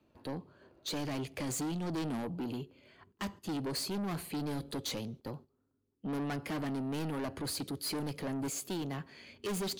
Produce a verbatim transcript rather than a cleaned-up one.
c'era il Casino dei Nobili, attivo sino a fine Ottocento. Non mancava nemmeno la prostituzione clandestina, esercitata